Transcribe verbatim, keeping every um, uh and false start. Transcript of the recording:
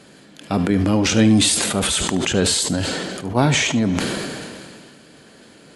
aby małżeństwa współczesne właśnie